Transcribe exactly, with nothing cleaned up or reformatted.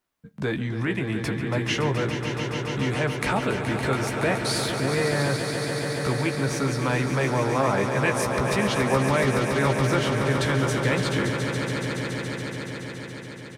that you really need to make sure that you have covered, because that's where the weaknesses may, may well lie, and that's potentially one way that the opposition can turn this against you.